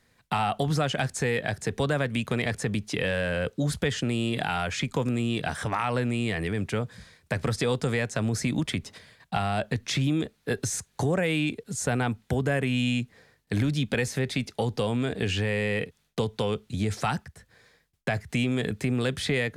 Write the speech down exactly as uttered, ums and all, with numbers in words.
A obzvlášť, ak chce, ak chce podávať výkony, ak chce byť e, úspešný a šikovný a chválený a neviem čo, tak proste o to viac sa musí učiť. A čím skorej sa nám podarí ľudí presvedčiť o tom, že toto je fakt, tak tým, tým lepšie